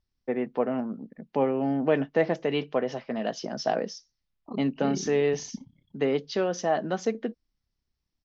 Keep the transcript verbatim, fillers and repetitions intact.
estéril por un, por un, bueno, te deja estéril por esa generación, ¿sabes? Ok. Entonces, de hecho, o sea, no sé,